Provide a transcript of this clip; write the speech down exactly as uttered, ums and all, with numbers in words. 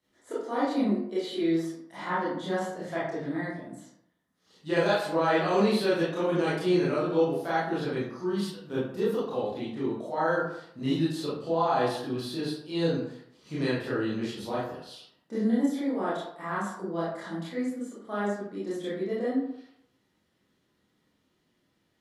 Supply chain issues haven't just affected Americans. Yeah, that's right. Oni said that COVID nineteen and other global factors have increased the difficulty to acquire needed supplies to assist in humanitarian missions like this. Did Ministry Watch ask what countries the supplies would be distributed in?